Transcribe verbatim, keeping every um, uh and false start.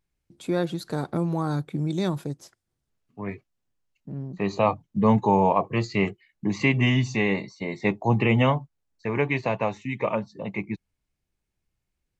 Tu as jusqu'à un mois à accumuler, en fait. Oui, Mm. c'est ça. Donc, euh, après, c'est le C D I, c'est c'est c'est contraignant. C'est vrai que ça t'assure qu'en en quelque